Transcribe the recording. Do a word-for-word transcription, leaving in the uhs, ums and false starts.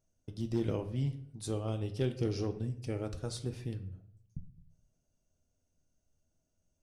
à guider leur vie durant les quelques journées que retrace le film.